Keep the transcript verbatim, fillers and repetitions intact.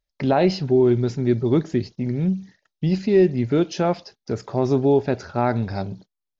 Gleichwohl müssen wir berücksichtigen, wie viel die Wirtschaft des Kosovo vertragen kann.